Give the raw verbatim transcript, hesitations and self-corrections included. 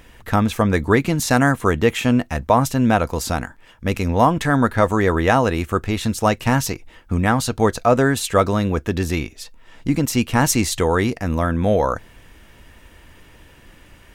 comes from the Grayken Center for Addiction at Boston Medical Center, making long-term recovery a reality for patients like Cassie, who now supports others struggling with the disease. You can see Cassie's story and learn more